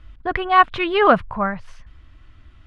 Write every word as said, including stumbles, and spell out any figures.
Looking after you, of course.